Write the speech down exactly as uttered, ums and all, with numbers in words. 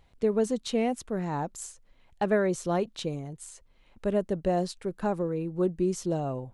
There was a chance, perhaps, a very slight chance, but at the best recovery would be slow.